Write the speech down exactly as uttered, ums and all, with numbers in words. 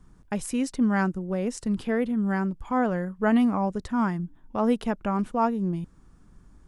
I seized him round the waist and carried him round the parlour, running all the time, while he kept on flogging me.